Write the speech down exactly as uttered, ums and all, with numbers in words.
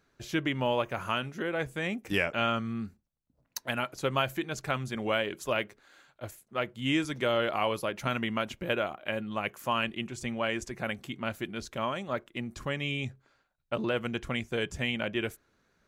It should be more like one hundred, I think. Yeah. Um, and I, so my fitness comes in waves. Like, a, like years ago, I was like trying to be much better and like find interesting ways to kind of keep my fitness going. Like in twenty eleven to twenty thirteen, I did a